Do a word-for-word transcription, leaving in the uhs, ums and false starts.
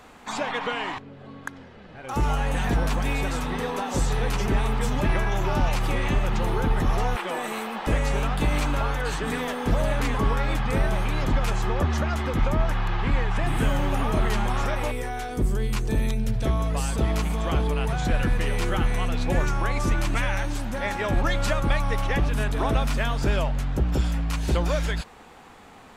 Second base. That is line out toward right center field. That'll switch the outfield to go to the wall. With a terrific ball going. Picks it up, fires it in. Colby waved in. He is going to score. Trapped to third. He is in there. Everything. Five deep. He drives one out to center field. Trout on his horse, racing back, and he'll reach up, make the catch, and then run up Towns Hill. Terrific.